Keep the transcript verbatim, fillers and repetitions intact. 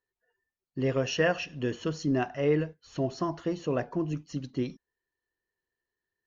Les recherches de Saucina Hale sont centrées sur la conductivité.